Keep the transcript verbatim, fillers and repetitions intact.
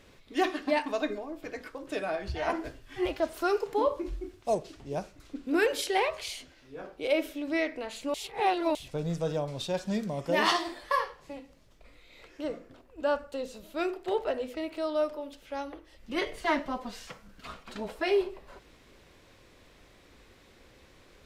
Ja, ja, wat ik mooi vind, dat komt in huis, ja. En, en ik heb Funko Pop. Oh, ja. Munchlax. Ja. Je evolueert naar Snorlax. Ik weet niet wat je allemaal zegt nu, maar oké. Okay. Ja. Dat is een Funko Pop en die vind ik heel leuk om te verzamelen. Dit zijn papa's trofee